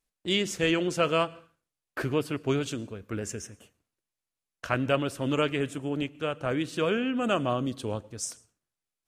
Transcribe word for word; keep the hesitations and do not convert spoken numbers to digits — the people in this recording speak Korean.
이 세 용사가 그것을 보여준 거예요. 블레셋에게. 간담을 서늘하게 해주고 오니까 다윗이 얼마나 마음이 좋았겠어요.